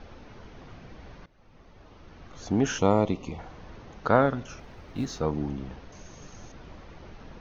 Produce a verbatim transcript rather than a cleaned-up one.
Смешарики, Карыч и Совунья.